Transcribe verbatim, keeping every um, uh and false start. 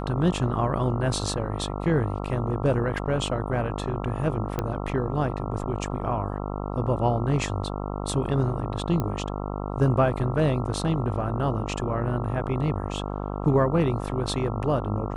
to mention our own necessary security can we better express our gratitude to heaven for that pure light with which we are, above all nations, so eminently distinguished, than by conveying the same divine knowledge to our unhappy neighbors, who are wading through a sea of blood in order